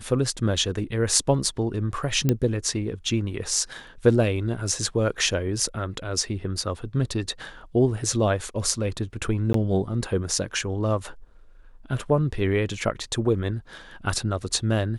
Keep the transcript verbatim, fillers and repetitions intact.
fullest measure the irresponsible impressionability of genius. Verlaine, as his work shows, and as he himself admitted, all his life oscillated between normal and homosexual love. At one period attracted to women, at another to men,